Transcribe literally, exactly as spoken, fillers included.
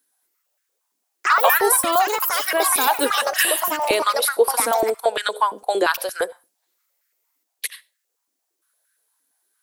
Nossa, engraçado. É, nomes curtos não combinam com, com gatos, né?